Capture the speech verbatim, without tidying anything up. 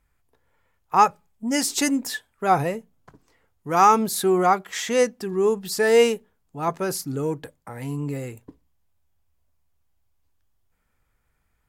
आप निश्चिंत रहे, राम सुरक्षित रूप से वापस लौट आएंगे।